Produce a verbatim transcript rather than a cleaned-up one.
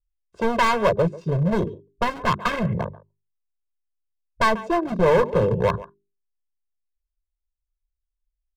请把我的行李搬到二楼，把酱油给我。